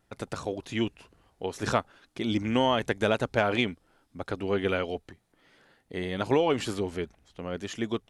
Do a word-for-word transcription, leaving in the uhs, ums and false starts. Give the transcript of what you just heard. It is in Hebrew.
את התחרותיות, או סליחה, למנוע את הגדלת הפערים בכדורגל האירופי. אנחנו לא רואים שזה עובד. זאת אומרת, יש ליגות